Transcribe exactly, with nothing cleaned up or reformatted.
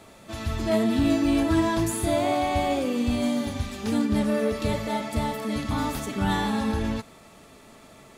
Then hear me when I'm saying you'll never get that damn thing off the ground.